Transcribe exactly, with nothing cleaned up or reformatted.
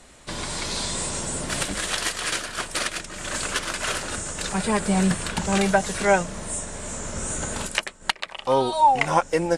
Watch out, Danny. What are we about to throw? Oh, oh, not in the